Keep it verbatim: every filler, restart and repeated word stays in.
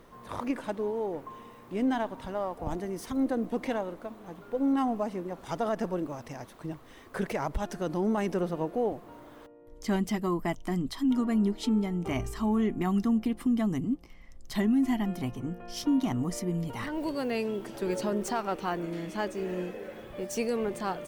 저기 가도 옛날하고 달라갖고 완전히 상전 벽해라 그럴까? 아주 뽕나무 밭이 그냥 바다가 돼버린 것 같아요. 아주 그냥 그렇게 아파트가 너무 많이 들어서 가고. 전차가 오갔던 천구백육십 년대 서울 명동길 풍경은 젊은 사람들에겐 신기한 모습입니다. 한국은행 그쪽에 전차가 다니는 사진, 지금은 자,